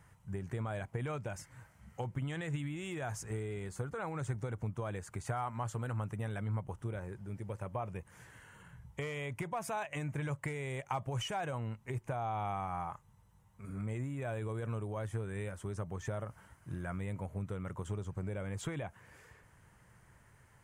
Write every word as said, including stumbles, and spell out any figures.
del tema de las pelotas. Opiniones divididas, eh, sobre todo en algunos sectores puntuales, que ya más o menos mantenían la misma postura de, de un tiempo a esta parte. Eh, ¿Qué pasa entre los que apoyaron esta medida del gobierno uruguayo de, a su vez, apoyar la medida en conjunto del Mercosur de suspender a Venezuela?